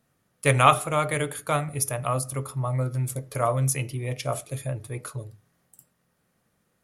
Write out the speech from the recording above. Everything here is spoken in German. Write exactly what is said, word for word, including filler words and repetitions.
Der Nachfragerückgang ist ein Ausdruck mangelnden Vertrauens in die wirtschaftliche Entwicklung.